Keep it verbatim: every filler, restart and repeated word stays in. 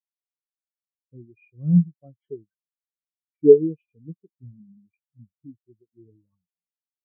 They were surrounded by children, curious to look at the animals and the people that were alive.